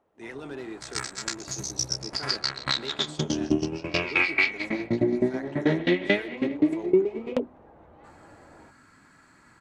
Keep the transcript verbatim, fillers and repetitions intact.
They eliminated certain illnesses and stuff. They try to make it so that they're looking for the factor, the factor that carry people forward.